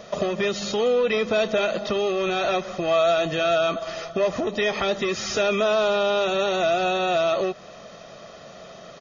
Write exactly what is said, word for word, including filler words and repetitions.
في الصور فتأتون أفواجا وفتحت السماء